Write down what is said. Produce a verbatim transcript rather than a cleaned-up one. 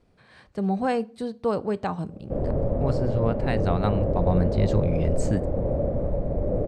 怎么会就是对味道很敏感，或是说太早让宝宝们接触语言刺激。